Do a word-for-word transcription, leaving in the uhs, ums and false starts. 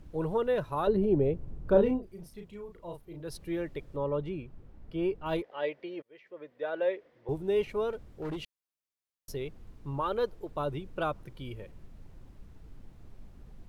उन्होंने हाल ही में Kalinga institute of industrial technology के आई आई टी विश्वविद्यालय, भुवनेश्वर, ओडिशा से मानद उपाधि प्राप्त की है।